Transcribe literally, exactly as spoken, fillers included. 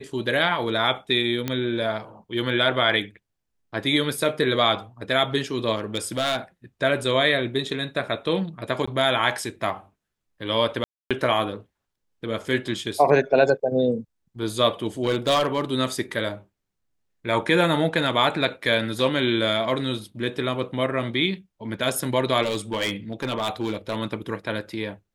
كتف ودراع، ولعبت يوم ال يوم الاربع رجل. هتيجي يوم السبت اللي بعده هتلعب بنش وظهر، بس بقى الثلاث زوايا البنش اللي انت خدتهم هتاخد بقى العكس بتاعهم، اللي هو تبقى قفلت العضله، تبقى قفلت الشيست. اخد الثلاثه التانيين. بالظبط. وف- والظهر برضو نفس الكلام. لو كده انا ممكن ابعت لك نظام الارنولد سبليت اللي انا بتمرن بيه، ومتقسم برضو على اسبوعين، ممكن ابعته لك طالما انت بتروح ثلاث ايام.